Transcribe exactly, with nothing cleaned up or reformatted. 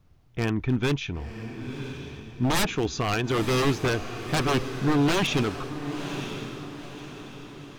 and conventional. Natural signs are those that have a relation of